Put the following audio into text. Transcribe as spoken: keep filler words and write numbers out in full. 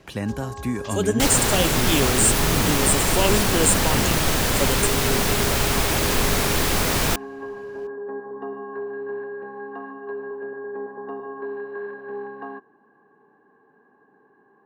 Planter, dyr og For the next five years, he was a foreign correspondent for the